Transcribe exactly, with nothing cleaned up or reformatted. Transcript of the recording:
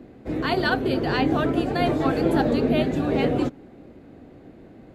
I loved it. I thought कि इतना important subject है जो health